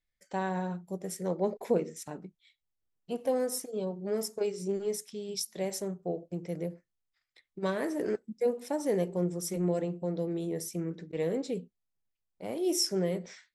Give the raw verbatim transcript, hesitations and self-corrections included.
tá acontecendo alguma coisa, sabe? Então, assim, algumas coisinhas que estressam um pouco, entendeu? Mas não tem o que fazer, né? Quando você mora em condomínio assim muito grande, é isso, né?